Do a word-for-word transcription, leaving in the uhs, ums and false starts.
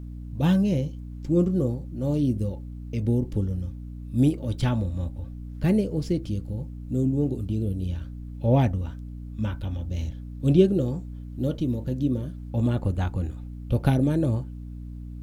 Bang'e thuondno noidho e bor polono mi ochamo moko. Kane osetieko, noluongo ondiegno niya, owadwa, maka maber. Ondiegno notimo ka gima omako dhakono. To kar mano